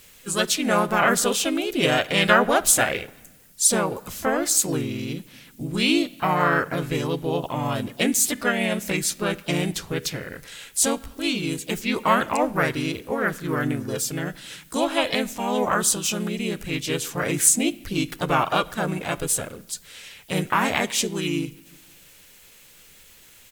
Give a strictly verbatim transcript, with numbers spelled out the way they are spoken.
is let you know about our social media and our website. So firstly, we are available on Instagram, Facebook, and Twitter. So please, if you aren't already, or if you are a new listener, go ahead and follow our social media pages for a sneak peek about upcoming episodes. And I actually